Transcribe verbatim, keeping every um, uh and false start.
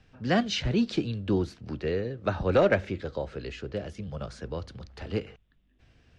بلن شریک این دزد بوده و حالا رفیق قافله شده از این مناسبات مطلعه.